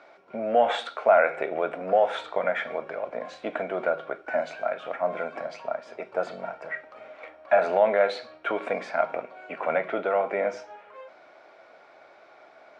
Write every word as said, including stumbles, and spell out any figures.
most clarity, with most connection with the audience. You can do that with ten slides or one hundred ten slides. It doesn't matter. As long as two things happen. You connect with the audience